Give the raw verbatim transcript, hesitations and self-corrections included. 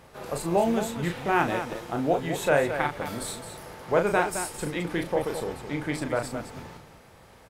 As long as you plan it and what you say happens, whether that's to increase profits or increase investment,